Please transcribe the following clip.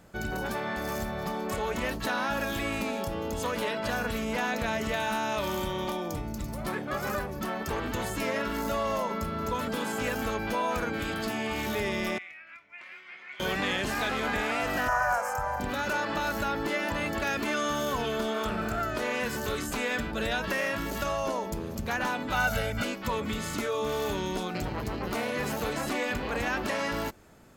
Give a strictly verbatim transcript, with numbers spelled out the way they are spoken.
Soy el Charlie, soy el Charlie Agayao, conduciendo, conduciendo por mi Chile. Camiones, camionetas, caramba también en camión. Estoy siempre atento, caramba de mi comisión. Estoy siempre atento.